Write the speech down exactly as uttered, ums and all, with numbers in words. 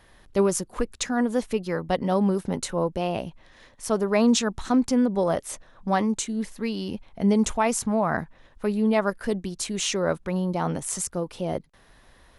There was a quick turn of the figure, but no movement to obey. So the ranger pumped in the bullets, one, two, three, and then twice more, for you never could be too sure of bringing down the Cisco Kid.